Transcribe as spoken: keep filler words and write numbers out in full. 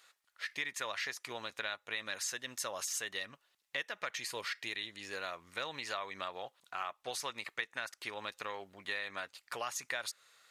štyri celé šesť kilometra, priemer sedem celé sedem. Etapa číslo štyri vyzerá veľmi zaujímavo a posledných pätnásť kilometrov bude mať klasikárske